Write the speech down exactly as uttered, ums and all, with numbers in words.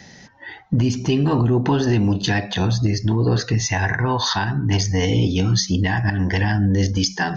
Distingo grupos de muchachos desnudos que se arrojan desde ellos y nadan grandes distancias.